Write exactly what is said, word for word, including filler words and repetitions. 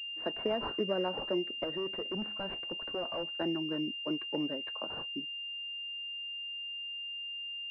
Verkehrsüberlastung, erhöhte Infrastrukturaufwendungen und Umweltkosten.